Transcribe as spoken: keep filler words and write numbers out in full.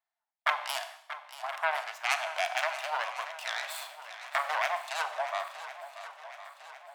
Oh, Dan, my problem is not that. I don't deal with a little curious. Oh, no, I don't deal warm up.